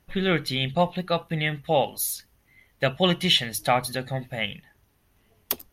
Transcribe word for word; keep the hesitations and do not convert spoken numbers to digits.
Popularity in public opinion polls, the politician started a campaign.